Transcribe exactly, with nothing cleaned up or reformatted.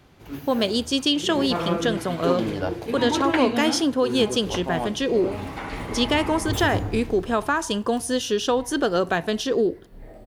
或每一基金受益凭证总额不得超过该信托业净值百分之五，及该公司债与股票发行公司实收资本额百分之五。